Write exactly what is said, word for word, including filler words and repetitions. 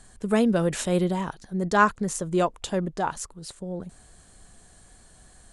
The rainbow had faded out, and the darkness of the October dusk was falling.